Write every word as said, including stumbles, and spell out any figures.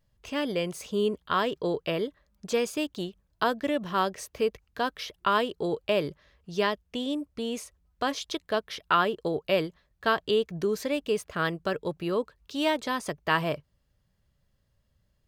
मध्य लेंसहीन आई O L, जैसे कि अग्रभाग स्थित कक्ष आई ओ एल या तीन पीस पश्चकक्ष आई ओ एल, का एक दूसरे के स्थान पर उपयोग किया जा सकता है।